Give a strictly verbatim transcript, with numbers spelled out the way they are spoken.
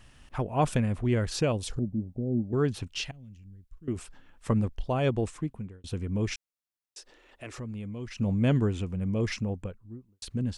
How often have we ourselves heard these very words of challenge and reproof from the pliable frequenters of emotional and from the emotional members of an emotional but rootless ministry?